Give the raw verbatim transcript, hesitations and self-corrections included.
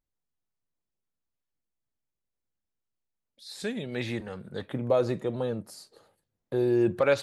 Sim, imagina, aquilo basicamente eh, parece